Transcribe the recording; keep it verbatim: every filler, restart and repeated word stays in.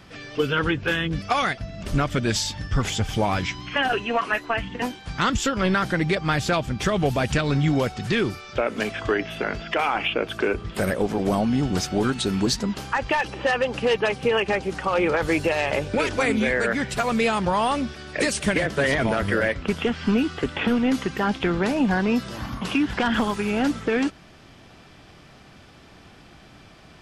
with everything. All right. Enough of this persiflage. So, you want my question? I'm certainly not going to get myself in trouble by telling you what to do. That makes great sense. Gosh, that's good. That I overwhelm you with words and wisdom? I've got seven kids. I feel like I could call you every day. Wait, wait, you, you're telling me I'm wrong? Disconnect. Yes, I am, Doctor Ray. You just need to tune in to Doctor Ray, honey. She's got all the answers.